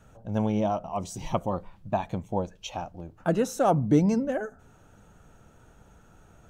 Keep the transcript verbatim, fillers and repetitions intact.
And then we uh, obviously have our back and forth chat loop. I just saw Bing in there.